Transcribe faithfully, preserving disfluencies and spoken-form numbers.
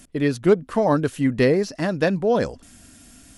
It is good corned a few days and then boiled.